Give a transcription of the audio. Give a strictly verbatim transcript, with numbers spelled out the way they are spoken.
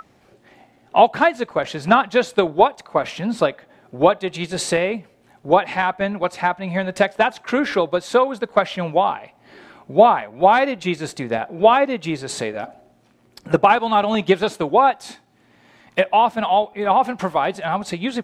All kinds of questions, not just the what questions, like what did Jesus say? What happened? What's happening here in the text? That's crucial, but so is the question why. Why? Why did Jesus do that? Why did Jesus say that? The Bible not only gives us the what, it often, all, it often provides, and I would say usually